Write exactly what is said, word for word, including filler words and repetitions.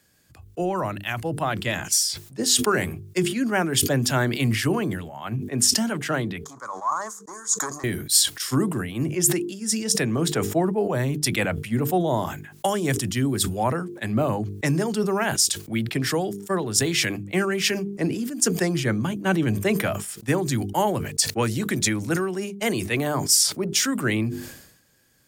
or on Apple Podcasts. This spring, if you'd rather spend time enjoying your lawn instead of trying to keep it alive, there's good news. TruGreen is the easiest and most affordable way to get a beautiful lawn. All you have to do is water and mow, and they'll do the rest. Weed control, fertilization, aeration, and even some things you might not even think of. They'll do all of it, while you can do literally anything else. With TruGreen,